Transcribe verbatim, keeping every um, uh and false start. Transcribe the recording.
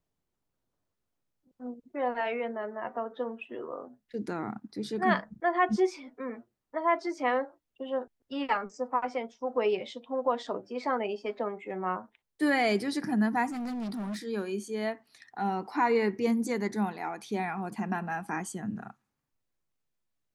嗯，越来越难拿到证据了。是的，就是可能。那那他之前，嗯，那他之前就是一两次发现出轨，也是通过手机上的一些证据吗？对，就是可能发现跟女同事有一些呃跨越边界的这种聊天，然后才慢慢发现的。